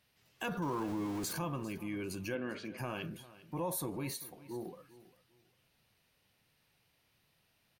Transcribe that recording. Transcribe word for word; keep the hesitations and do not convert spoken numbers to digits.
Emperor Wu was commonly viewed as a generous and kind, but also wasteful ruler.